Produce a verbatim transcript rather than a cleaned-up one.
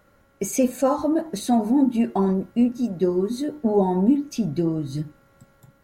Ces formes sont vendues en unidose ou en multidose.